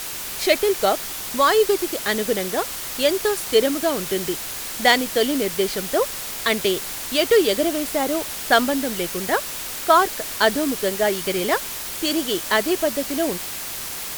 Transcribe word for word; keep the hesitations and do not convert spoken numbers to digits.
Shuttle కాక్ వాయుగతికి అనుగుణంగా ఎంతో స్థిరముగా ఉంటుంది, దాని తొలి నిర్దేశంతో, అంటే ఎటు ఎగురవేశారో సంబంధం లేకుండా కార్క్ అధోముఖంగా ఎగిరేలా తిరిగి అదే పద్ధతిలో ఉంటుంది.